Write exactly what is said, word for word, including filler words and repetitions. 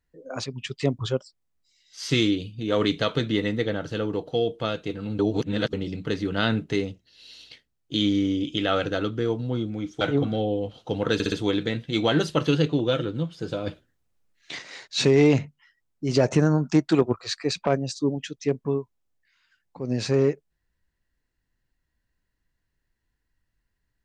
hace mucho tiempo, ¿cierto? Sí, y ahorita pues vienen de ganarse la Eurocopa, tienen un dibujo en el juvenil impresionante y, y la verdad los veo muy, muy fuertes Y cómo, cómo resuelven. Igual los partidos hay que jugarlos, ¿no? Usted sabe. sí, y ya tienen un título, porque es que España estuvo mucho tiempo con ese